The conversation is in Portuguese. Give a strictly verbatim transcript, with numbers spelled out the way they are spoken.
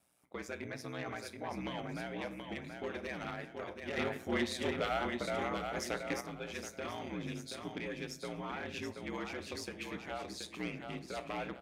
coisa ali, mas eu não ia mais com a mão, né? Eu ia meio que coordenar e tal. E aí eu fui estudar para essa questão da gestão, descobri a gestão ágil e hoje eu sou certificado Scrum e trabalho